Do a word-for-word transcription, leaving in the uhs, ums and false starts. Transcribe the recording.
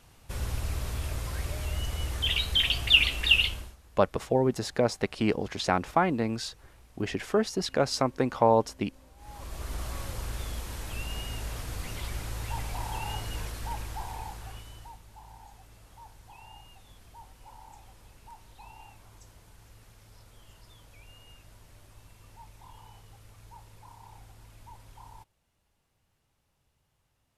But before we discuss the key ultrasound findings, we should first discuss something called the